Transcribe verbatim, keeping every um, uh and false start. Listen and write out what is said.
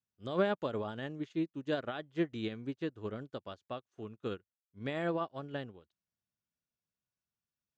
नव्या परवान्यांविशीं तुज्या राज्य डी.एम.व्ही.चें धोरण तपासपाक फोन कर, मेळ वा ऑनलायन वच.